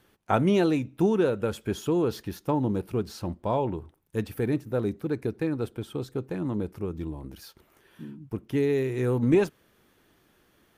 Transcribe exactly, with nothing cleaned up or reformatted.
A minha leitura das pessoas que estão no metrô de São Paulo é diferente da leitura que eu tenho das pessoas que eu tenho no metrô de Londres. Porque eu mesmo